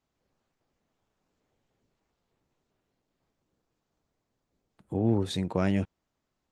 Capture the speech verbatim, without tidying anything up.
Uh, cinco años.